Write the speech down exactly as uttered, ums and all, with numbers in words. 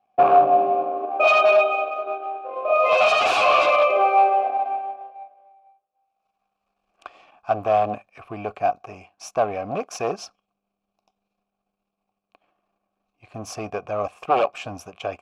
And then if we look at the stereo mixes, you can see that there are three options that Jake